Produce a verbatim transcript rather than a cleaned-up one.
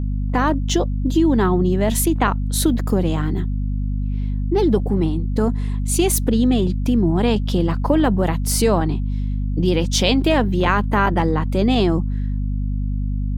taggio di una università sudcoreana. Nel documento si esprime il timore che la collaborazione, di recente avviata dall'Ateneo,